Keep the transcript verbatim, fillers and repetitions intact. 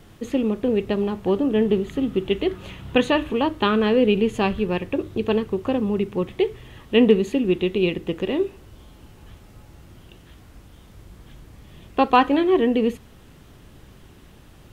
Whistle மட்டும் விட்டோம்னா போதும். ரெண்டு விசில் விட்டுட்டு ப்ரெஷர் ஃபுல்லாக தானாகவே ரிலீஸ் ஆகி வரட்டும். இப்போ நான் குக்கரை மூடி போட்டுட்டு ரெண்டு விசில் விட்டுட்டு எடுத்துக்கிறேன். இப்போ பார்த்தீங்கன்னா நான் ரெண்டு விசில்